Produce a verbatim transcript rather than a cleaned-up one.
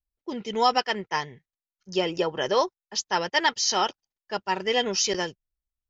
continuava cantant, i el llaurador estava tan absort que perdé la noció del